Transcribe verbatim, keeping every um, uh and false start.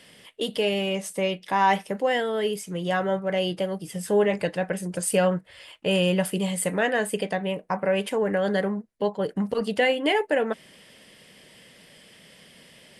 y que este, cada vez que puedo y si me llaman por ahí tengo quizás una que otra presentación eh, los fines de semana, así que también aprovecho, bueno, ganar un poco, un poquito de dinero, pero